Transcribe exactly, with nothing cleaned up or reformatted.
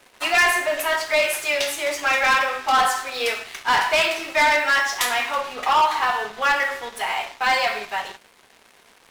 You guys have been such great students. Here's my round of applause for you. Uh, thank you very much, and I hope you all have a wonderful day. Bye, everybody.